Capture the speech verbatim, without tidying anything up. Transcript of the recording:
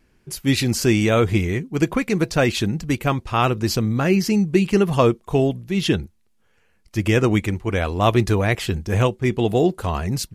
It's Vision C E O here with a quick invitation to become part of this amazing beacon of hope called Vision. Together we can put our love into action to help people of all kinds